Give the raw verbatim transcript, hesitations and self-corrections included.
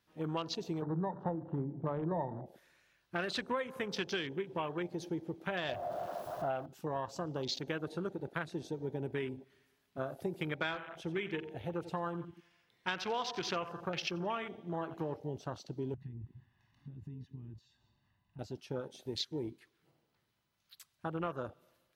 in one sitting. It would not take you very long. And it's a great thing to do week by week as we prepare um, for our Sundays together, to look at the passage that we're going to be uh, thinking about, to read it ahead of time, and to ask yourself the question, why might God want us to be looking at these words as a church this week? And another